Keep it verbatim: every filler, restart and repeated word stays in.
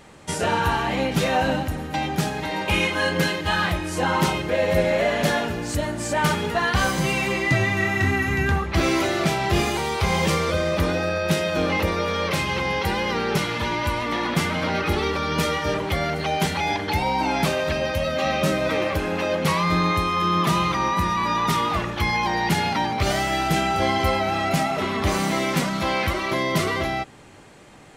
Beside you, even the nights are better since I found you.